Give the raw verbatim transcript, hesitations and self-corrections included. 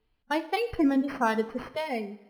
I think Herman decided to stay.